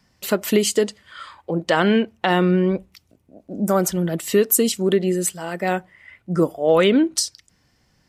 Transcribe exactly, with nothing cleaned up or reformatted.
verpflichtet. Und dann ähm, neunzehnhundertvierzig wurde dieses Lager geräumt.